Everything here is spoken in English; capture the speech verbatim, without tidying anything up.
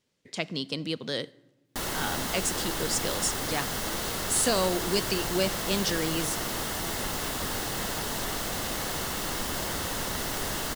technique and be able to um, execute those skills. Yeah. So with the with injuries,